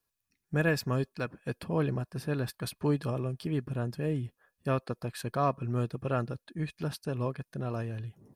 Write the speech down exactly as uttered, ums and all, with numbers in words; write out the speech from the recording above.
Meresmaa ütleb, et hoolimata sellest, kas puidu all on kivipõrand või ei, jaotatakse kaabel mööda põrandat ühtlaste loogetena laiali.